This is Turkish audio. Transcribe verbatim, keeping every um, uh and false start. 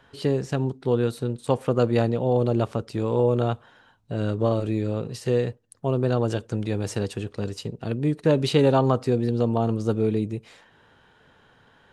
İşte sen mutlu oluyorsun. Sofrada bir yani o ona laf atıyor. O ona e, bağırıyor. İşte onu ben alacaktım diyor mesela çocuklar için. Yani büyükler bir şeyler anlatıyor. Bizim zamanımızda böyleydi.